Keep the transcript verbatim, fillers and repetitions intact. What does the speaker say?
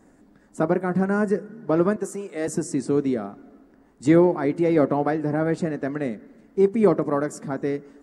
સાબરકાંઠાના જ બલવંતસિંહ એસ સિસોદિયા, જેઓ આઈટીઆઈ ઓટોમોબાઈલ ધરાવે છે અને તેમણે એપી ઓટો પ્રોડક્ટ્સ ખાતે